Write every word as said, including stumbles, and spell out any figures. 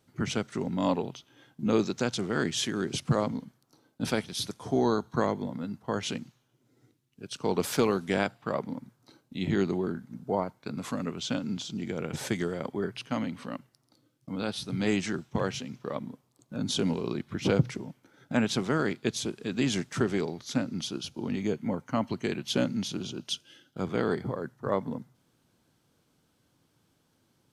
perceptual models know that that's a very serious problem. In fact, it's the core problem in parsing. It's called a filler gap problem. You hear the word what in the front of a sentence and you got to figure out where it's coming from. I mean, that's the major parsing problem, and similarly perceptual. And it's a very, it's a, these are trivial sentences, but when you get more complicated sentences, it's a very hard problem.